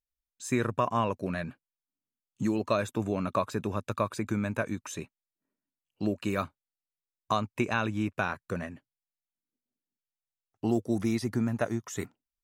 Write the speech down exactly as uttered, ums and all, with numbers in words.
Sirpa Alkunen. Julkaistu vuonna kaksituhattakaksikymmentäyksi. Lukija Antti L J Pääkkönen. Luku viisikymmentäyksi.